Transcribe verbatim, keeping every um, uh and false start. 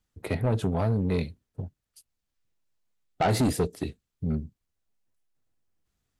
이렇게 해가지고 하는 게 또 맛이 있었지. 음.